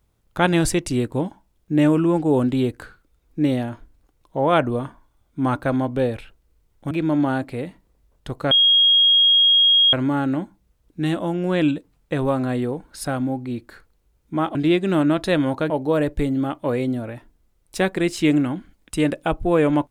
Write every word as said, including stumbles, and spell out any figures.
Kane osetieko, ne oluongo Ondiek niya, "Owadwa, maka maber." Onge gima make, to kar mano, ne ong'wel e wang'a yo sa mogik, ma ondiegno notemo ka ogore piny ma ohinyore. Chakre chieng'no, tiend apuoyo ma